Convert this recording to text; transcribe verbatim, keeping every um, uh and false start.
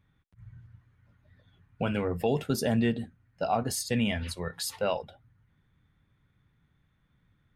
When the revolt was ended, the Augustinians were expelled.